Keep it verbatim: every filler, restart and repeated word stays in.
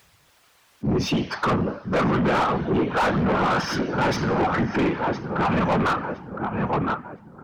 Les sites comme Davoda ou Admoras resteront occupés par les Romains. Par les Romains.